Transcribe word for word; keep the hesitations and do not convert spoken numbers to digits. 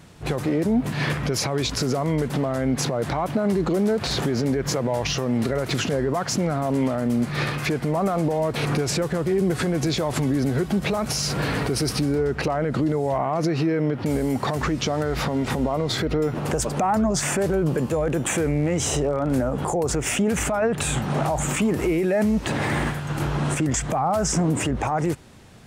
TOC Eden. Das habe ich zusammen mit meinen zwei Partnern gegründet. Wir sind jetzt aber auch schon relativ schnell gewachsen, haben einen vierten Mann an Bord. Das TOC Eden befindet sich auf dem Wiesenhüttenplatz. Das ist diese kleine grüne Oase hier mitten im Concrete Jungle vom, vom Bahnhofsviertel. Das Bahnhofsviertel bedeutet für mich eine große Vielfalt, auch viel Elend, viel Spaß und viel Party.